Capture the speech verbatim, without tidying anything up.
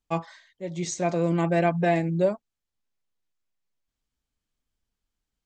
registrata da una vera band.